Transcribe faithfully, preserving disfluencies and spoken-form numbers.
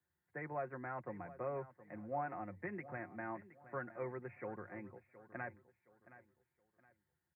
stabilizer mount on my bow and one on a bendy clamp mount for an over-the-shoulder angle. And I